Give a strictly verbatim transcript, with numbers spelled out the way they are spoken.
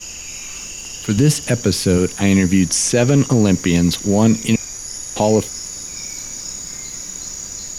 For this episode, I interviewed seven Olympians, one in Hall of